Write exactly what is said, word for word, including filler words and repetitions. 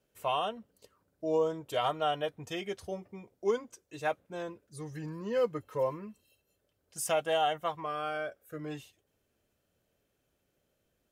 gefahren und wir haben da einen netten Tee getrunken und ich habe einen Souvenir bekommen. Das hat er einfach mal für mich